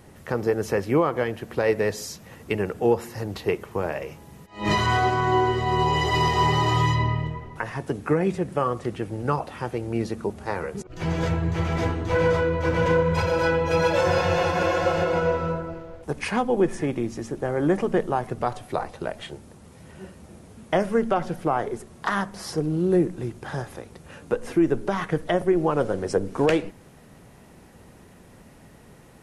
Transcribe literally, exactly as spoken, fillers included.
comes in and says, you are going to play this in an authentic way. I had the great advantage of not having musical parents. The trouble with C Ds is that they're a little bit like a butterfly collection. Every butterfly is absolutely perfect, but through the back of every one of them is a great